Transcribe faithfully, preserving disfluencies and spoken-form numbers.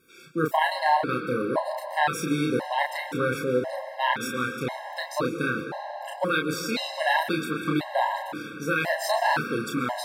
We're finding out about their lactate capacity, their lactate threshold, max lactate, things like that. What I was seeing when athletes were coming back is that I had some athletes when I was